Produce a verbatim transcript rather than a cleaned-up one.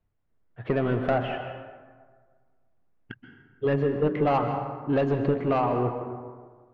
كده ما ينفعش. لازم تطلع لازم تطلع